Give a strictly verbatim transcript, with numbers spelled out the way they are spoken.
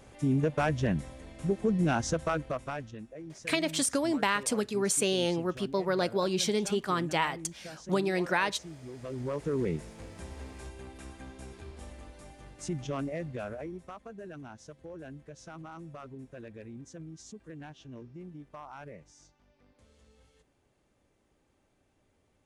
in the pageant. Kind of just going back to what you were saying, where people were like, well, you shouldn't take on debt when you're in grad. Si John Edgar ay ipapadala nga sa Poland kasama ang bagong talagarin sa Miss Supranational Dindy Paares.